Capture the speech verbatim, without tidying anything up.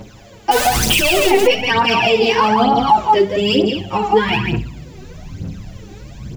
Choose your background at any hour of the day or night.